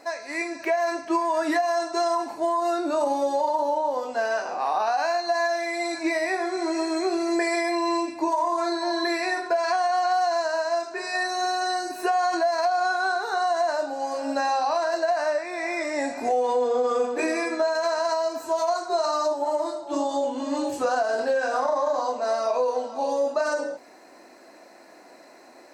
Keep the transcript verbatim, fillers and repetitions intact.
إن كانوا يدخلون عليهم من كل باب سلام عليكم بما صبرتم فنعم عقبى